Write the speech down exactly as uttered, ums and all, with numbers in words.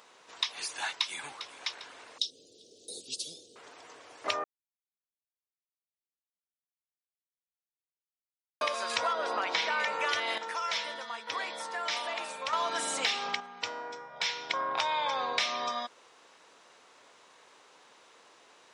Is that you? Obito? As well as my Sharingan carved into my great stone face for all to see.